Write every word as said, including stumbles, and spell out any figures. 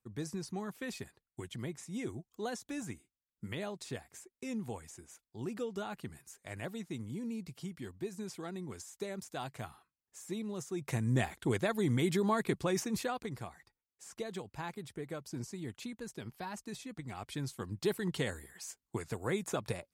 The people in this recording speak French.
your business more efficient, which makes you less busy. Mail checks, invoices, legal documents, and everything you need to keep your business running with Stamps dot com. Seamlessly connect with every major marketplace and shopping cart. Schedule package pickups and see your cheapest and fastest shipping options from different carriers with rates up to